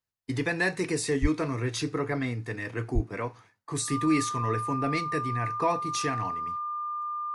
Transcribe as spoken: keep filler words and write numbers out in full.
I dipendenti che si aiutano reciprocamente nel recupero costituiscono le fondamenta di Narcotici Anonimi.